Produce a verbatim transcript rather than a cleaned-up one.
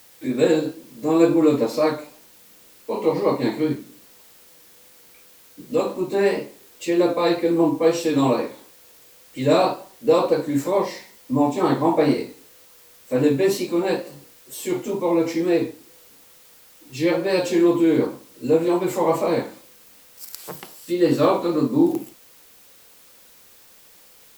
Pubelle, dans la boulotte à sac, potorjoa bien cru. De l'autre côté, c'è la paille que le monde pêche, c'est dans l'air. Puis là, dans ta cul froche, m'en tient un grand paillet. Fallait bien s'y connaître, surtout pour la fumée. Gerbet à chez l'auteur, l'avion avait fort à faire. Puis les autres, à l'autre bout,